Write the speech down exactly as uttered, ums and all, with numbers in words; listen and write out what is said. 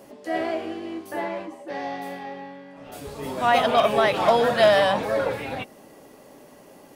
Quite a lot of like older